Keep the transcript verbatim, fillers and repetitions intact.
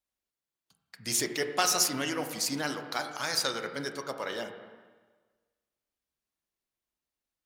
Dice: "¿Qué pasa si no hay una oficina local?". Ah, esa de repente toca para allá.